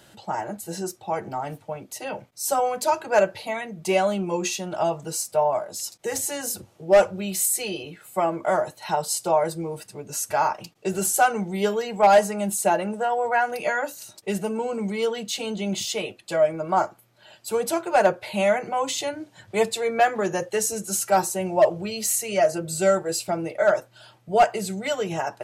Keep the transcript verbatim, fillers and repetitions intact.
planets. This is part nine point two. So when we talk about apparent daily motion of the stars, this is what we see from Earth, how stars move through the sky. Is the sun really rising and setting, though, around the Earth? Is the moon really changing shape during the month? So when we talk about apparent motion, we have to remember that this is discussing what we see as observers from the Earth. What is really happening?